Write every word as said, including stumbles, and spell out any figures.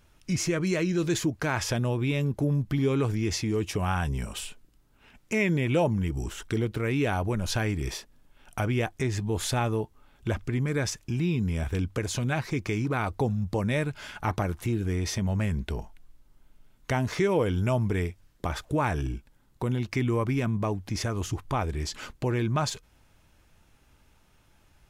y se había ido de su casa, no bien cumplió los dieciocho años. En el ómnibus que lo traía a Buenos Aires, había esbozado las primeras líneas del personaje que iba a componer a partir de ese momento. Canjeó el nombre Pascual, con el que lo habían bautizado sus padres, por el más